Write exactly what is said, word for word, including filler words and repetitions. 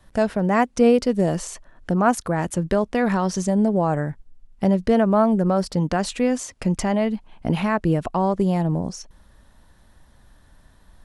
though from that day to this the muskrats have built their houses in the water, and have been among the most industrious, contented, and happy of all the animals.